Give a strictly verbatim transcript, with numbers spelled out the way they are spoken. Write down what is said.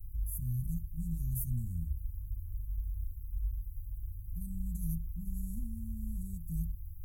สารวิลาสนีอันดับนี้จะ